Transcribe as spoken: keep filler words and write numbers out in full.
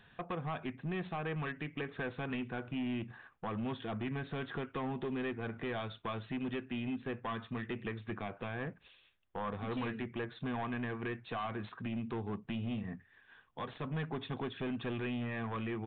पर हाँ, इतने सारे मल्टीप्लेक्स ऐसा नहीं था कि ऑलमोस्ट अभी मैं सर्च करता हूँ तो मेरे घर के आसपास ही मुझे तीन से पांच मल्टीप्लेक्स दिखाता है, और हर जी। मल्टीप्लेक्स में ऑन एन एवरेज चार स्क्रीन तो होती ही हैं, और सब में कुछ ना कुछ फिल्म चल रही हैं, हॉलीवुड